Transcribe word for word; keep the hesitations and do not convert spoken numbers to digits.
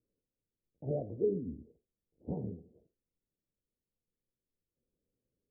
I agree. Fine.